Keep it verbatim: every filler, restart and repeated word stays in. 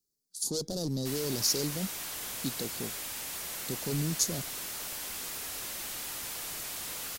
Fue para el medio de la selva y tocó, tocó mucho a